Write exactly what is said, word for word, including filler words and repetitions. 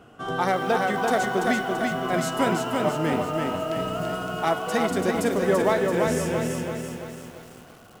I have let you touch the wheat and strength of me. I've tasted the tip of your right wrist.